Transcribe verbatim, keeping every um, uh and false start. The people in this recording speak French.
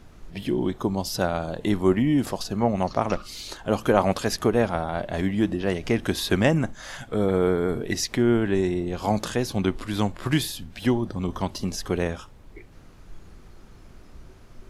bio et comment ça évolue, forcément on en parle alors que la rentrée scolaire a, a eu lieu déjà il y a quelques semaines. Euh, est-ce que les rentrées sont de plus en plus bio dans nos cantines scolaires ?